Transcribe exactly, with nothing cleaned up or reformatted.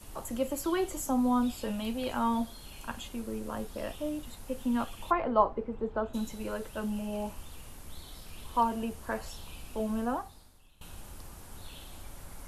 Got to give this away to someone, so maybe I'll actually really like it. Okay, just picking up quite a lot because this does seem to be like a more hardly pressed formula.